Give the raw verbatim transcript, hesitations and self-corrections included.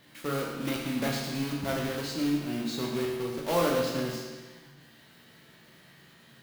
for making Best of You part of your listening. I am so grateful to all our listeners.